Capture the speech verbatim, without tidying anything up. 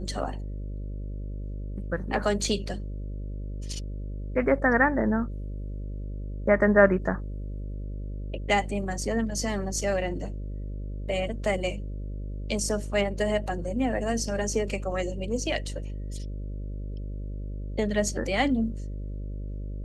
chaval. A Conchito. Él ya está grande, ¿no? Ya tendrá ahorita. Está demasiado, demasiado, demasiado grande. Pértale. Eso fue antes de pandemia, ¿verdad? Eso habrá sido que como el dos mil dieciocho. Tendrá siete años.